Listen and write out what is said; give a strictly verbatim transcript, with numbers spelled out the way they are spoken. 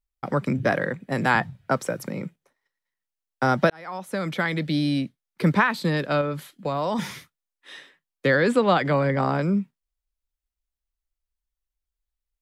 not working better. And that upsets me. Uh, but I also am trying to be compassionate of, well, there is a lot going on.